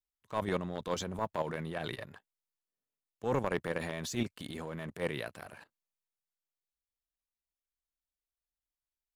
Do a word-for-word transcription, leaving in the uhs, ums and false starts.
kavionmuotoisen vapauden jäljen. Porvariperheen silkki-ihoinen perijätär.